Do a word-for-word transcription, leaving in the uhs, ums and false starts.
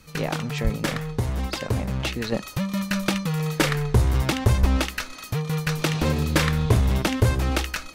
yeah, I'm sure you know. So I'm going to choose it.